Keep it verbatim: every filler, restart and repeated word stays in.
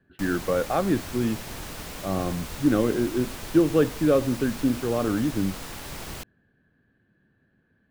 here, but obviously, um, you know, it, it feels like two thousand thirteen for a lot of reasons.